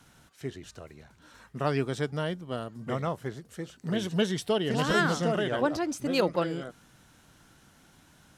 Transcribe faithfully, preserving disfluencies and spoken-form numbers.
Fes història. Ràdio Cassette Night va... No, no, fes... fes més, més història. Més ah, història. Quants anys teníeu quan...